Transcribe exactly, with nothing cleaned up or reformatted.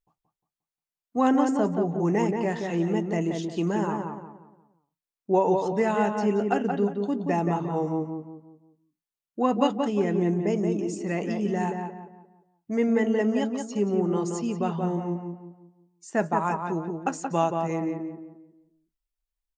ونصبوا هناك خيمة الاجتماع، وأخضعت الأرض قدامهم. وبقي من بني إسرائيل ممن لم يقسموا نصيبهم سبعة أسباط.